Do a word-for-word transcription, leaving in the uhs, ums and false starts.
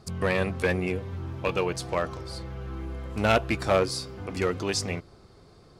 grand venue, although it sparkles, not because of your glistening